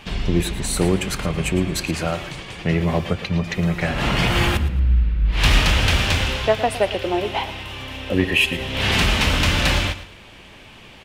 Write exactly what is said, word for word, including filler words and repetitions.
कभी उसकी सोच, उसका वजूद, उसकी ज़ात मेरी मोहब्बत की मुट्ठी में कैद है। क्या फैसला किया तुम्हारी बहन? अभी कुछ नहीं।